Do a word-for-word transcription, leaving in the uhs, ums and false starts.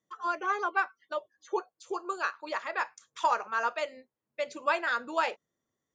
เออได้แล้วแบบแล้วชุดชุดมึงอะกูอยากให้แบบถอดออกมาแล้วเป็นเป็นชุดว่ายน้ำด้วย